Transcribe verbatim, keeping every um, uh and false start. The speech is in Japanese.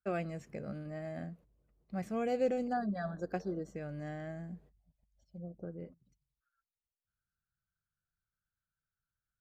可愛いんですけどね。まあ、そのレベルになるには難しいですよね。仕事で。